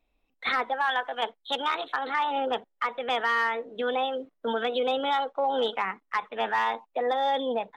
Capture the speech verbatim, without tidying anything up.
ค่ะแต่ว่าเราก็แบบเฮ็ดงานในฝั่งไทยนึงแบบอาจจะแบบว่าอยู่ในสมมุติว่าอยู่ในเมืองกรุงนี่ก็อาจจะแบบว่าเจริญแบบ